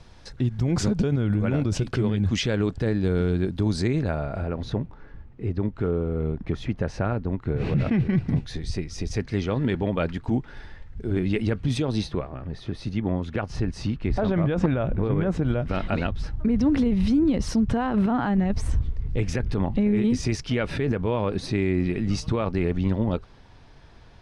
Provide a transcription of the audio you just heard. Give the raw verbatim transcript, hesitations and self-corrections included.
Et donc ça donc, donne le voilà, nom de cette qui, commune. Qui aurait couché à l'hôtel euh, d'Auzé, là, à Alençon. Et donc, euh, que suite à ça, donc, euh, voilà. donc c'est, c'est, c'est cette légende. Mais bon, bah, du coup, il euh, y, y a plusieurs histoires. Hein. Mais ceci dit, bon, on se garde celle-ci qui est sympa. Ah, j'aime bien celle-là. Ouais, j'aime ouais. bien celle-là. Vin à Naps. Mais, mais donc, les vignes sont à vin à Naps. Exactement. Et, oui. Et c'est ce qui a fait, d'abord, c'est l'histoire des vignerons à